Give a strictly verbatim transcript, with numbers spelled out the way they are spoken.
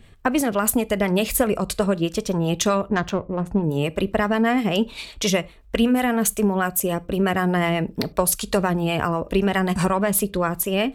aby sme vlastne teda nechceli od toho dieťaťa niečo, na čo vlastne nie je pripravené, hej. Čiže primeraná stimulácia, primerané poskytovanie alebo primerané hrové situácie